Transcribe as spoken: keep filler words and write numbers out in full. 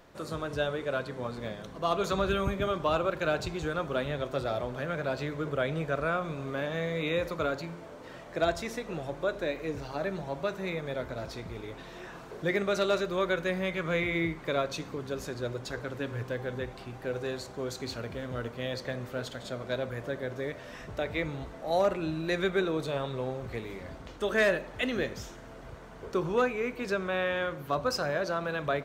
तो समझ जाए भाई कराची पहुंच गए हैं। अब आप लोग समझ रहे होंगे कि मैं बार बार कराची की जो है ना बुराइयां करता जा रहा हूँ। भाई मैं कराची की कोई बुराई नहीं कर रहा, मैं ये तो कराची कराची से एक मोहब्बत है, इजहार मोहब्बत है ये मेरा कराची के लिए। लेकिन बस अल्लाह से दुआ करते हैं कि भाई कराची को जल्द से जल्द अच्छा कर दे, बेहतर कर दे, ठीक कर दे इसको, इसकी सड़कें वड़कें, इसका इंफ्रास्ट्रक्चर वगैरह बेहतर कर दे ताकि और लिवेबल हो जाए हम लोगों के लिए। तो खैर एनीवेज, तो हुआ ये कि जब मैं वापस आया जहाँ मैंने बाइक